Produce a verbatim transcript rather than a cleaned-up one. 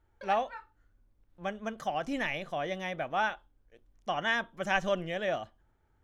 แล้วมันมันขอที่ไหนขอยังไงแบบว่าต่อหน้าประชาชนอย่างเงี้ยเลยเหรอ